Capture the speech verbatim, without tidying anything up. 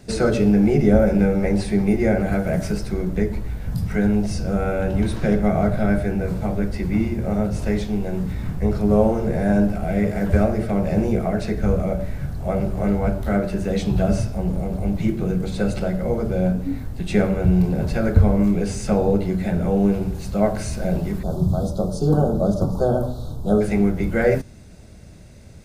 Search in the media, in the mainstream media, and I have access to a big print uh, newspaper archive in the public T V uh, station in, in Cologne, and I, I barely found any article uh, on, on what privatization does on, on, on people. It was just like, oh, the, the German uh, telecom is sold, you can own stocks, and you can buy stocks here and buy stocks there, and everything would be great.